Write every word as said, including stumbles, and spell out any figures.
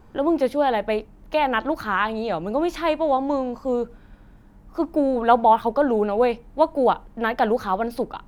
แล้วมึงจะช่วยอะไรไปแก้นัดลูกค้าอย่างนี้เหรอมันก็ไม่ใช่ปะวะมึงคือคือกูแล้วบอสเขาก็รู้นะเว้ยว่ากูอะนัดกับลูกค้าวันศุกร์อะ